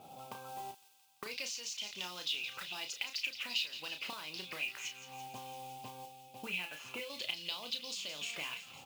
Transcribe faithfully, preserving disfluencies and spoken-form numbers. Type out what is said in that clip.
Brake Assist technology provides extra pressure when applying the brakes. We have a skilled and knowledgeable sales staff